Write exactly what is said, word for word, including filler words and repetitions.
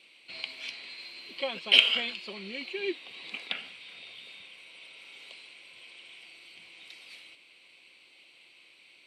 You can't say pants on YouTube.